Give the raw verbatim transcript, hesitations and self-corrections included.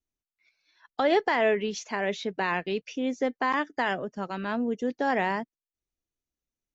آیا برای ریش تراش برقی پریز برق در اتاق من وجود دارد؟